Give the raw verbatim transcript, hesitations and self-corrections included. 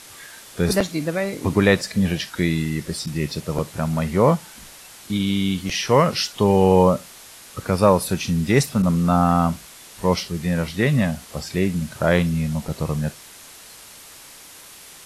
То есть Подожди, давай... погулять с книжечкой и посидеть, это вот прям мое. И еще, что оказалось очень действенным на прошлый день рождения, последний, крайний, ну, который мне